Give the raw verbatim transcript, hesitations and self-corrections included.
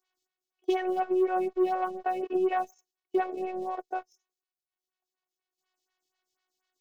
Kiel la viroj pielandaj iras, kiel mi mortas.